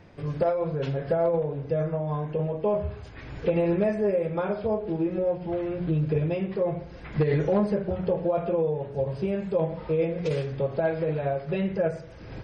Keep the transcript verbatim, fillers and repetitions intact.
Resultados del mercado interno automotor. En el mes de marzo tuvimos un incremento del once punto cuatro por ciento en el total de las ventas